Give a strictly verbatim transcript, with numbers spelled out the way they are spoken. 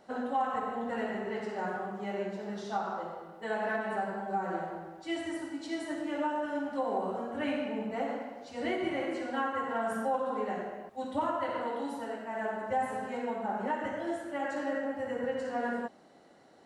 în toate punctele de trecere a frontierei, cele șapte, de la granița cu Ungaria, ci este suficient să fie luată în două, în trei puncte și redirecționate transporturile cu toate produsele care ar putea să fie contaminate înspre acele puncte de trecere ale frontierei.